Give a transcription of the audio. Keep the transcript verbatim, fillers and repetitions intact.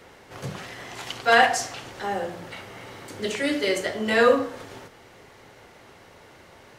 But um, the truth is that no